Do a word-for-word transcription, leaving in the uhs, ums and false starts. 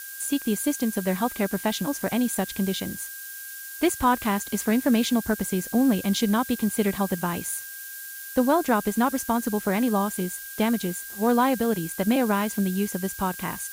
seek the assistance of their healthcare professionals for any such conditions. This podcast is for informational purposes only and should not be considered health advice. The Well Drop is not responsible for any losses, damages, or liabilities that may arise from the use of this podcast.